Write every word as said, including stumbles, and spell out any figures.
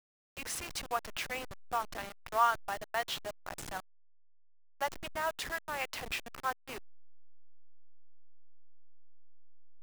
You see to what a train of thought I am drawn by the mention of myself. Let me now turn my attention upon you.